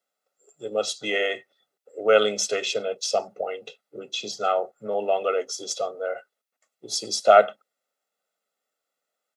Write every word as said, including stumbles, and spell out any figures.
there must be a whaling station at some point, which is now no longer exist on there. You see, start